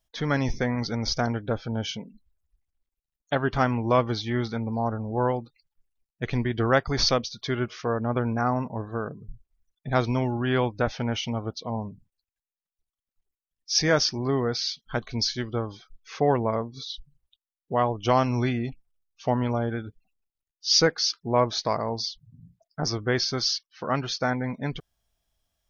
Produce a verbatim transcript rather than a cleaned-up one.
too many things in the standard definition. Every time love is used in the modern world, it can be directly substituted for another noun or verb. It has no real definition of its own. C S Lewis had conceived of four loves, while John Lee formulated six love styles as a basis for understanding inter